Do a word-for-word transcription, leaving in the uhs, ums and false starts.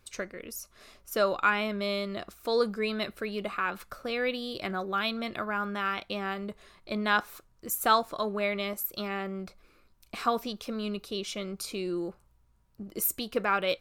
triggers. So I am in full agreement for you to have clarity and alignment around that, and enough self-awareness and healthy communication to speak about it